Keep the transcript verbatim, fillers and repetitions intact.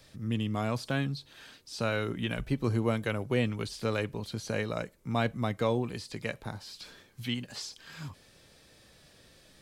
mini milestones. So, you know, people who weren't going to win were still able to say, like, my, my goal is to get past Venus.